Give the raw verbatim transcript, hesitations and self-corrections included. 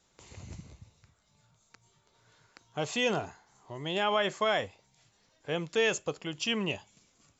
афина у меня вай фай мтс подключи мне